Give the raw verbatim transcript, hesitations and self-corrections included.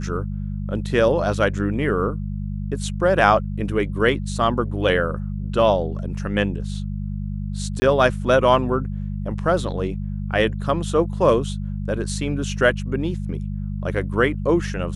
until, as I drew nearer, it spread out into a great somber glare, dull and tremendous. Still I fled onward, and presently I had come so close that it seemed to stretch beneath me like a great ocean of